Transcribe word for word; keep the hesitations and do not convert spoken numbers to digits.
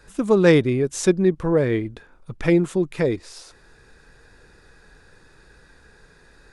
Death of a lady at Sydney Parade, a painful case.